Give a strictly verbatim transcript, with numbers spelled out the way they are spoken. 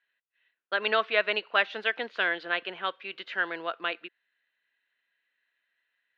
Let me know if you have any questions or concerns, and I can help you determine what might be